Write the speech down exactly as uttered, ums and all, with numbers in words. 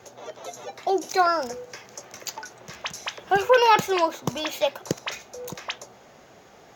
Oh darn! I just want to watch the most basic